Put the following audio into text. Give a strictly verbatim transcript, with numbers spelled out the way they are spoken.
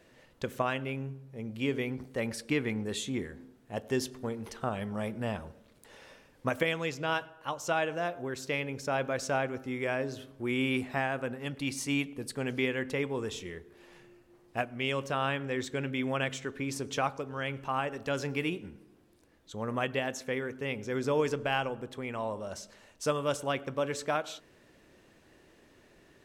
to finding and giving Thanksgiving this year, at this point in time right now. My family's not outside of that. We're standing side by side with you guys. We have an empty seat that's going to be at our table this year. At mealtime, there's going to be one extra piece of chocolate meringue pie that doesn't get eaten. It's one of my dad's favorite things. There was always a battle between all of us. Some of us like the butterscotch.